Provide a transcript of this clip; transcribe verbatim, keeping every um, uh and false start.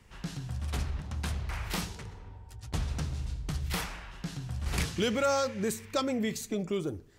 Libra, this coming week's conclusion.